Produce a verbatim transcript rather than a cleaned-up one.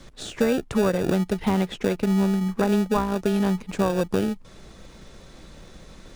Straight toward it went the panic-stricken woman, running wildly and uncontrollably.